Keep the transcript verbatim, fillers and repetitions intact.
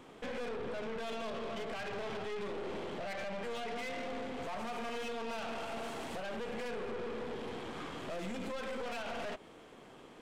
తమిళనాడులో ఈ కార్యక్రమం చేయడం మరి ఆ కమిటీ వారికి పరమాత్మలో ఉన్న మరి అంబేద్కర్ యూత్ వారికి కూడా